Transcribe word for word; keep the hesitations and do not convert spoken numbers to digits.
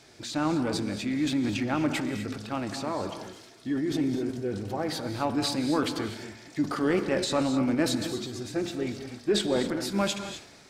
Sound resonance, you're using the geometry of the photonic solids. You're using the, the device and how this thing works to, to create that subtle luminescence, which is essentially this way, but it's much